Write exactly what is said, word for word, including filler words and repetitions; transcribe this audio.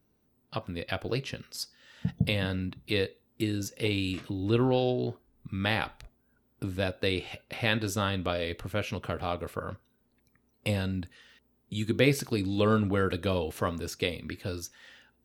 up in the Appalachians. And it is a literal map that they hand designed by a professional cartographer. And you could basically learn where to go from this game, because